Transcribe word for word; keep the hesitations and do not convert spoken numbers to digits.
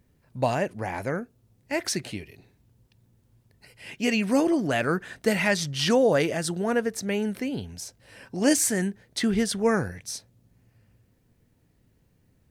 but rather executed. Yet he wrote a letter that has joy as one of its main themes. Listen to his words.